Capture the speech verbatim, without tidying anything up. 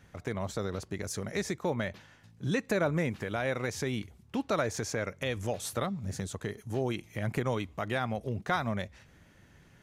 parte nostra della spiegazione. E siccome letteralmente la R S I, tutta la S S R è vostra, nel senso che voi e anche noi paghiamo un canone